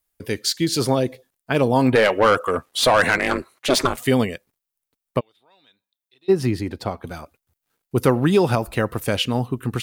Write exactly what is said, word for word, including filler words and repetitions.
with excuses like, I had a long day at work, or sorry, honey, I'm just not feeling it. But with Roman, it is easy to talk about. With a real healthcare professional who can prescribe